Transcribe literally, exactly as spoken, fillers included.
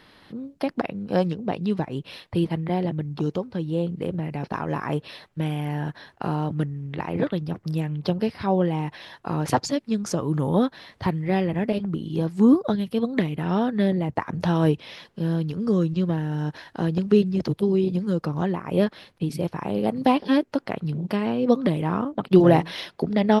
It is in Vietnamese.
các bạn ờ, những bạn như vậy thì thành ra là mình vừa tốn thời gian để mà đào tạo lại, mà ờ, mình lại rất là nhọc nhằn trong cái khâu là ờ, sắp xếp nhân sự nữa. Thành ra là nó đang bị ờ, vướng ở ngay cái vấn đề đó, nên là tạm thời ờ, những người như mà ờ, nhân viên như tụi tôi, những người còn ở lại á, thì sẽ phải gánh vác hết tất cả những cái vấn đề đó, mặc dù là Vậy cũng đã nói